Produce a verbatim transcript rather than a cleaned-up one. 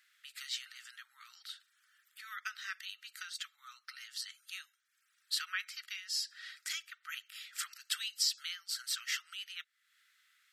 because you live in the world. You're unhappy because the world lives in you. So my tip is, take a break from the tweets, mails and social media.